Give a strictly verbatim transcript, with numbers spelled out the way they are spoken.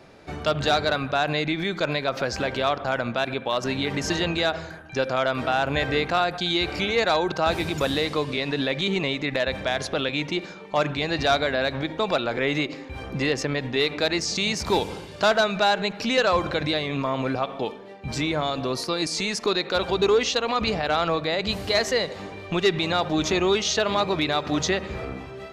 तब जाकर अंपायर ने रिव्यू करने का फैसला किया और थर्ड अंपायर के पास ये डिसीजन गया। जब थर्ड अंपायर ने देखा कि ये क्लियर आउट था क्योंकि बल्ले को गेंद लगी ही नहीं थी, डायरेक्ट पैड्स पर लगी थी और गेंद जाकर डायरेक्ट विकेटों पर लग रही थी। जैसे में देखकर इस चीज़ को थर्ड अंपायर ने क्लियर आउट कर दिया इमाम उल हक को। जी हाँ दोस्तों, इस चीज़ को देखकर खुद रोहित शर्मा भी हैरान हो गए कि कैसे मुझे बिना पूछे, रोहित शर्मा को बिना पूछे